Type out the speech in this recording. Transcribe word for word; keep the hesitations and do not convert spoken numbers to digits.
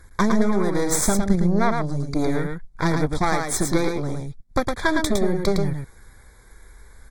I know it is something lovely, dear, I replied sedately, but come to our dinner.